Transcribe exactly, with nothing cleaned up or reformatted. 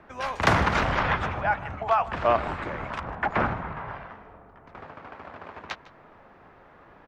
Active, move out. Oh, okay.